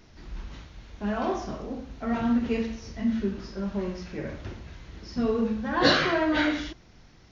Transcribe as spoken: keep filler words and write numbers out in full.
but also around the gifts and fruits of the Holy Spirit. So that's what I want to show.